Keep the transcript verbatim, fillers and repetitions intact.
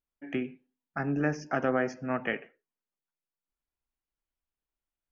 T, unless otherwise noted.